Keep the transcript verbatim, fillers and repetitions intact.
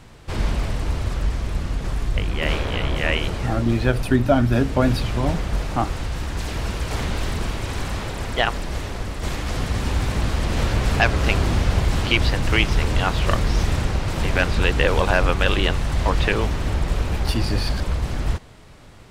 Ay, ay, ay, ay. Uh, these have three times the hit points as well? Huh. Yeah. Everything keeps increasing Astrox. Eventually they will have a million or two. Jesus.